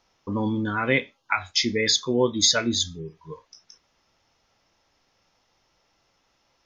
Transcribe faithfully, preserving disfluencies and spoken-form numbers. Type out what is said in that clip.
nominare arcivescovo di Salisburgo.